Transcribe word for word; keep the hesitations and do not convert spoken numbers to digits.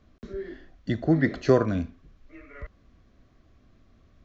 и кубик черный